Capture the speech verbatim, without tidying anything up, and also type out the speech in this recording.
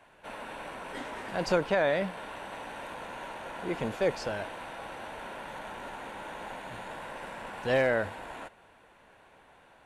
That's okay. You can fix that. There.